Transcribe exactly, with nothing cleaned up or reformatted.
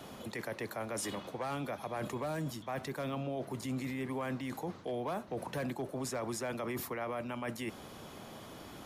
nteekateeka zino kubanga abantu bangi baateekangamu okujingirira ebiwandiiko oba okutandika okubuzaabuza nga beefuula bannamagye.